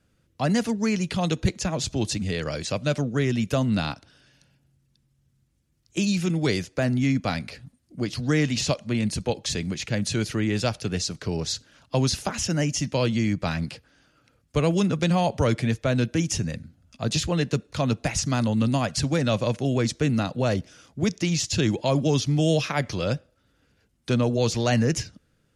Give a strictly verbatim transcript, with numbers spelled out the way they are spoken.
I never really kind of picked out sporting heroes. I've never really done that. Even with Ben Eubank, which really sucked me into boxing, which came two or three years after this, of course. I was fascinated by Eubank, but I wouldn't have been heartbroken if Ben had beaten him. I just wanted the kind of best man on the night to win. I've, I've always been that way. With these two, I was more Hagler than I was Leonard.